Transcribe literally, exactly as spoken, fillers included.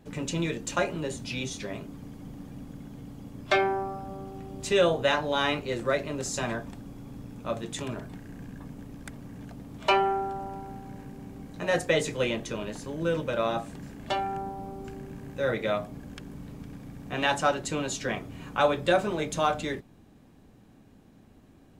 Continue to tighten this G string till that line is right in the center of the tuner. And that's basically in tune. It's a little bit off. There we go. And that's how to tune a string. I would definitely talk to your